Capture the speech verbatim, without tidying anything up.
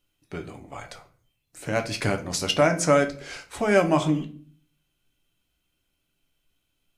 Bildung weiter. Fertigkeiten aus der Steinzeit, Feuer machen,